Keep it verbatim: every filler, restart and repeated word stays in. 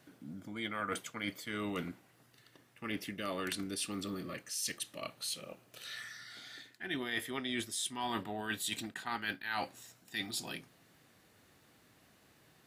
the Leonardo's twenty-two and twenty-two dollars, and this one's only like six bucks. So anyway, if you want to use the smaller boards, you can comment out things like